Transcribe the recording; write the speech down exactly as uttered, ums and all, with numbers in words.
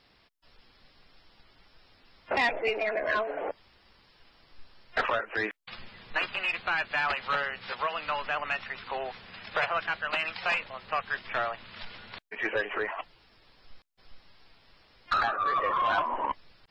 Flat three, Valley Road. Flat three. nineteen eighty-five Valley Road, the Rolling Knolls Elementary School. For a helicopter landing site on Talk Group Charlie. two thirty-three.